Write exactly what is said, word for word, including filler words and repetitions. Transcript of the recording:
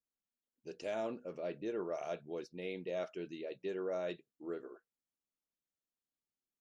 The town of Iditarod was named after the Iditarod River.